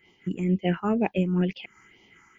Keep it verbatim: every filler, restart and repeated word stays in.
بی‌انتها و اعمال کرد.